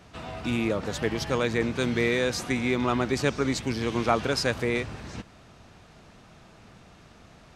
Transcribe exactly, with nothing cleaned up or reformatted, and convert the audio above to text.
I el que espero és que la gent també estigui amb la mateixa predisposició que nosaltres a fer